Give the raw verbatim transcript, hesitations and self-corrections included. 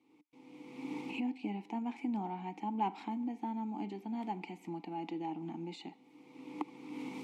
یاد گرفتم وقتی ناراحتم لبخند بزنم و اجازه ندم کسی متوجه درونم بشه.